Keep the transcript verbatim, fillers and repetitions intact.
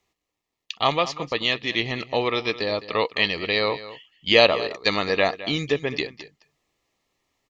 Ambas compañías dirigen obras de teatro en hebreo y árabe de manera independiente.